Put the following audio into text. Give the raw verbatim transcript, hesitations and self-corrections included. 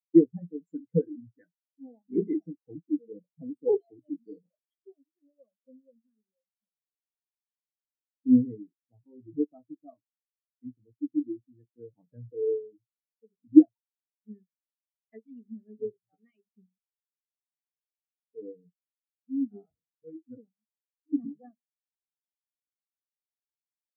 没有太多深刻的印象，嗯，有一点是重复的，他们说重复的，对，然后你会发现到，你怎么继续流行的歌好像都一样，嗯，还是以前的歌比较耐听，对，嗯，所以呢，好像。